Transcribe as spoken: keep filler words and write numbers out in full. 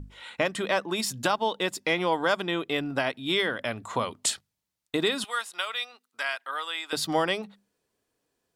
and to at least double its annual revenue in that year, end quote. It is worth noting that early this morning,